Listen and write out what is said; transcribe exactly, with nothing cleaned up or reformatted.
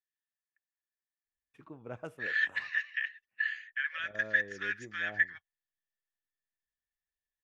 Estica o braço, velho. Era melhor ter Ai, feito isso ele é antes, né? demais, mano.